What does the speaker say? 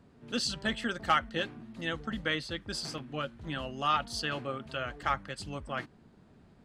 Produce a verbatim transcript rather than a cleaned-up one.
This is a picture of the cockpit. You know, pretty basic. This is what, you know, a lot of sailboat uh, cockpits look like.